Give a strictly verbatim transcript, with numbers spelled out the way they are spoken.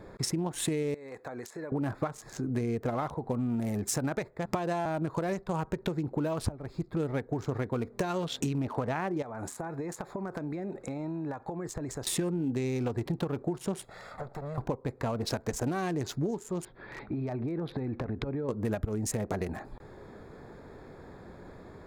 quisimos eh, establecer algunas bases de trabajo con el Sernapesca para mejorar estos aspectos vinculados al registro de recursos recolectados y mejorar y avanzar de esa forma también en la comercialización de los distintos recursos obtenidos por pescadores artesanales, buzos y algueros del territorio de la provincia de Palena.